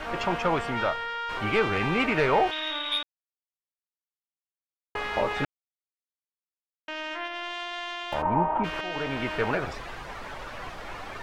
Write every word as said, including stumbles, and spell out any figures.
청취하고 있습니다. 이게 웬일이래요? 어, 인기 프로그램이기 때문에 그렇습니다.